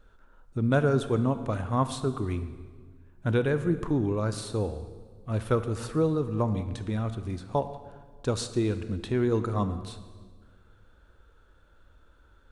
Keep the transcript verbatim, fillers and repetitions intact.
The meadows were not by half so green, and at every pool I saw, I felt a thrill of longing to be out of these hot, dusty and material garments.